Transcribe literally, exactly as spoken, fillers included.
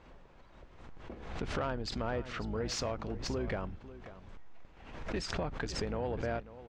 The frame is made from recycled blue gum. This clock has been all about